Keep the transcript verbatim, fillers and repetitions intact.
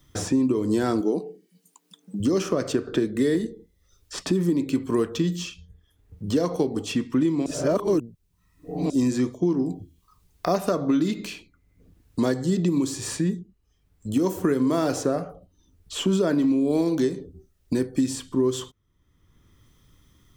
Sindo Onyango, Joshua Cheptegei, Stephen Kiprotich, Jacob Chiplimo, Inzikuru, Arthur Blick, Majidi Musisi, Geoffrey Masa, Susan Muwonge, ne Peace Prosper.